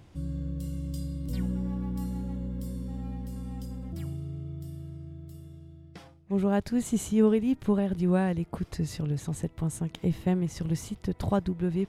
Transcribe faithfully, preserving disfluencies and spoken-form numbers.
Bonjour à tous, ici Aurélie pour Erdiwa à l'écoute sur le cent sept virgule cinq F M et sur le site w w w